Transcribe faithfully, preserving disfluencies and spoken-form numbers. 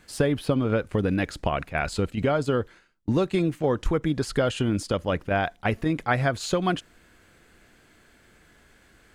save some of it for the next podcast. So if you guys are looking for Twippy discussion and stuff like that, I think I have so much